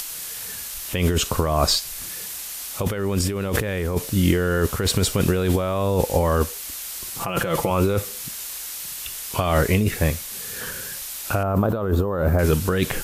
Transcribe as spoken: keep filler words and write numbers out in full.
Fingers crossed. Hope everyone's doing okay. Hope your Christmas went really well, or Hanukkah or Kwanzaa, or anything. Uh, my daughter Zora has a break